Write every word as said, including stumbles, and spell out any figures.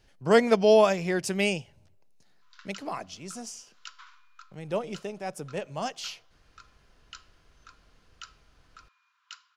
Bring the boy here to me. I mean, come on, Jesus. I mean, don't you think that's a bit much?